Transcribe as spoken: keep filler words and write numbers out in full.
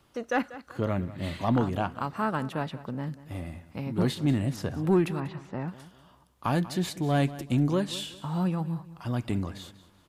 진짜요? 그런 예, 과목이라. 아, 아 화학 안 좋아하셨구나. 예, 예, 열심히는 했어요. 뭘 좋아하셨어요? I just liked English. 아, 영어. I liked English.